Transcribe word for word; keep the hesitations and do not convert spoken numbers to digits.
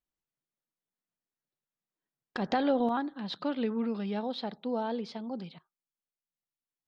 Katalogoan askoz liburu gehiago sartu ahal izango dira.